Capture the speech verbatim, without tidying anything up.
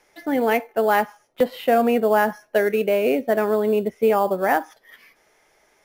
personally like the last, just show me the last thirty days. I don't really need to see all the rest.